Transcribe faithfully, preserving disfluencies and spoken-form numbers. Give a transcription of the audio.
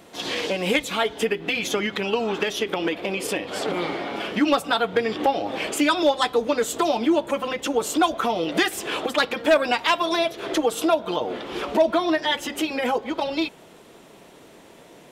and hitchhike to the D so you can lose, that shit don't make any sense. You must not have been informed. See, I'm more like a winter storm. You equivalent to a snow cone. This was like comparing an avalanche to a snow globe. Bro, go on and ask your team to help. You gonna need